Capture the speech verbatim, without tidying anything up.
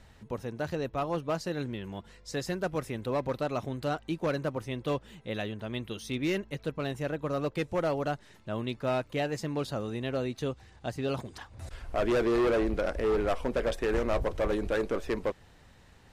El porcentaje de pagos va a ser el mismo, sesenta por ciento va a aportar la Junta y cuarenta por ciento el Ayuntamiento. Si bien Héctor Palencia ha recordado que por ahora la única que ha desembolsado dinero, ha dicho, ha sido la Junta. A día de hoy la, la Junta de Castilla y León ha aportado al Ayuntamiento el cien por ciento.